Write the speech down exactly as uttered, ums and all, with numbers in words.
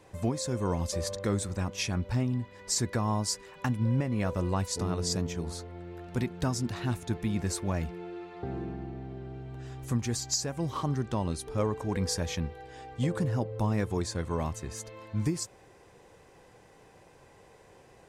VoiceOver Artist goes without champagne, cigars, and many other lifestyle essentials. But it doesn't have to be this way. From just several hundred dollars per recording session, you can help buy a VoiceOver Artist. This